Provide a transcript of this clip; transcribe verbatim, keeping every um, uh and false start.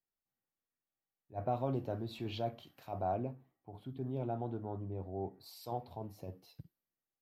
La parole est à Monsieur Jacques Krabal, pour soutenir l'amendement numéro cent trente-sept.